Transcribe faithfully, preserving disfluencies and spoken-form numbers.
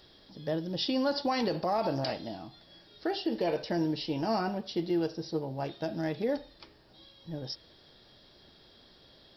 Better the machine. Let's wind up bobbin right now. First we've got to turn the machine on, which you do with this little white button right here. Notice